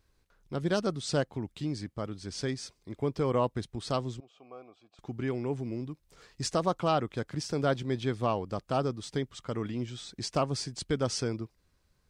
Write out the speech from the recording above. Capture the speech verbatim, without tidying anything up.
Na virada do século quinze para o dezesseis, enquanto a Europa expulsava os muçulmanos e descobria um novo mundo, estava claro que a cristandade medieval, datada dos tempos carolíngios, estava se despedaçando